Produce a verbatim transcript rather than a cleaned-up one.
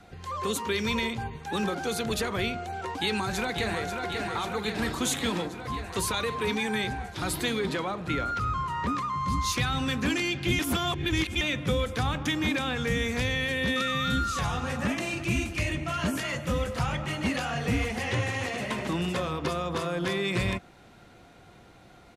तो उस प्रेमी ने उन भक्तों से पूछा, भाई ये माजरा क्या है, आप लोग इतने खुश क्यों हो? तो सारे प्रेमियों ने हंसते हुए जवाब दिया, श्याम धनी की सौंपनी के तो ठाठ निराले हैं, श्याम धनी की कृपा से तो ठाठ निराले हैं, हम बाबा वाले हैं।